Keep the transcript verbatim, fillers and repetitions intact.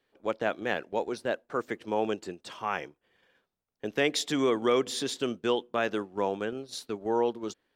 what that meant. What was that perfect moment in time? And thanks to a road system built by the Romans, the world was